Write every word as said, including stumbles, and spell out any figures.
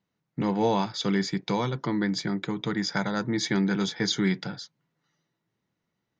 Noboa solicitó a la convención que autorizara la admisión de los jesuitas.